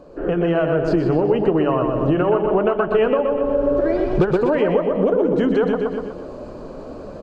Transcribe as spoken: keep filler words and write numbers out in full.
in the Advent season. What week are we on? Do you know what, what number candle? Three. There's three. And what, what do we do different?